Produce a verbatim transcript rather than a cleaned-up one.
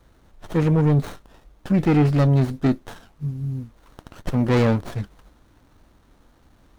Szczerze mówiąc, Twitter jest dla mnie zbyt mm, wciągający.